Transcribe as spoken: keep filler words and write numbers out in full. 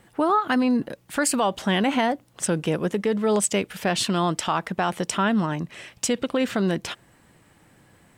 Well, I mean, first of all, plan ahead. So get with a good real estate professional and talk about the timeline. Typically from the time